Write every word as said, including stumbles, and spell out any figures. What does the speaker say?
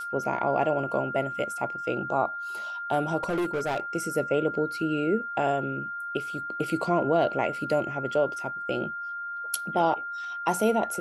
was like, oh, I don't want to go on benefits type of thing. But um, her colleague was like, this is available to you um, if you if you can't work, like if you don't have a job type of thing. But I say that to